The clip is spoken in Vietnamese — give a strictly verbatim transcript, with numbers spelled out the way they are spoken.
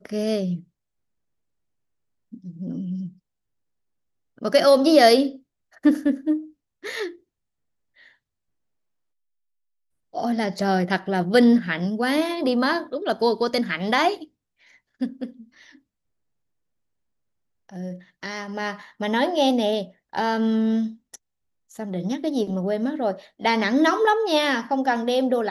Ok. Một cái ôm chứ gì? Ôi là trời, thật là vinh hạnh quá đi mất. Đúng là cô cô tên Hạnh đấy. Ừ. À mà mà nói nghe nè, um, sao định nhắc cái gì mà quên mất rồi. Đà Nẵng nóng lắm nha, không cần đem đồ